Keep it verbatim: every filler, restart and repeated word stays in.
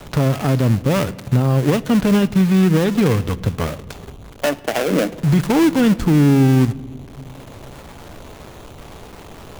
Doctor Adam Bird. Now, welcome to N I T V Radio, Doctor Bird. Thanks for having me. Before we go into